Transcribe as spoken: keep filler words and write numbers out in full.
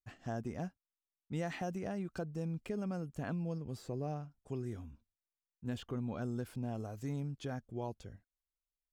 هادئة. مياه هادئة يقدم كلمة للتأمل والصلاة كل يوم. نشكر مؤلفنا العظيم جاك والتر.